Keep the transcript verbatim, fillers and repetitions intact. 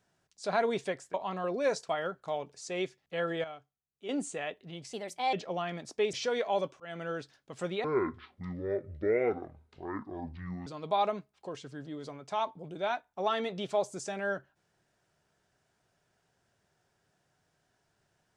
So how do we fix that? On our list fire called safe area inset, you can see there's edge, alignment, space, show you all the parameters, but for the edge, we want bottom, right? Our view is on the bottom. Of course, if your view is on the top, we'll do that. Alignment defaults to center.